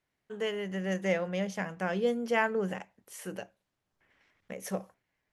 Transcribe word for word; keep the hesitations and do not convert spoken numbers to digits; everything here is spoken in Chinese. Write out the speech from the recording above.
对对对对对，我没有想到冤家路窄，是的，没错。